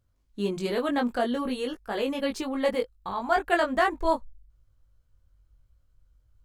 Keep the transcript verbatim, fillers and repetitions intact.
இன்றிரவு நம் கல்லூரியில் கலை நிகழ்ச்சி உள்ளது, அமர்க்களம்தான் போ!